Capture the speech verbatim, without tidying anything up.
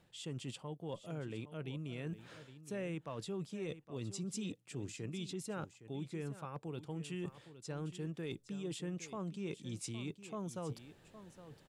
甚至超过二零二零年。在保就业、稳经济主旋律之下，国务院发布了通知，将针对毕业生创业以及创造